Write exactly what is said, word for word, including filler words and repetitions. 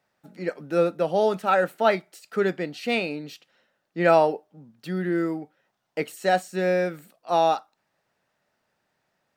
you know, the, the whole entire fight could have been changed, you know, due to excessive, uh,